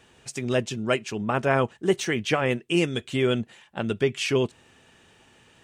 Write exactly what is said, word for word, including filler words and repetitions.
legend Rachel Maddow, literary giant Ian McEwan, and The Big Short.